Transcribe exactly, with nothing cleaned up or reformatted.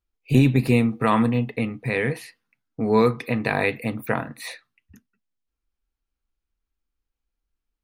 He became prominent in Paris, worked and died in France.